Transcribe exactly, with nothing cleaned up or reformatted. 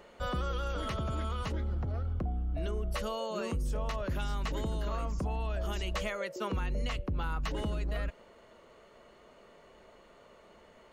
New toys, New toys. Convoys, Convoys. Hundred carats on my neck, my boy. That